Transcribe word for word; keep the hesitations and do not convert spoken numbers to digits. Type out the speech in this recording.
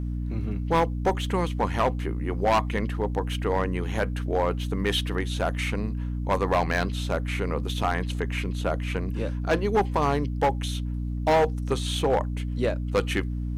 Mm-hmm. Well, bookstores will help you. You walk into a bookstore and you head towards the mystery section or the romance section or the science fiction section, yeah. and you will find books of the sort yeah. that you've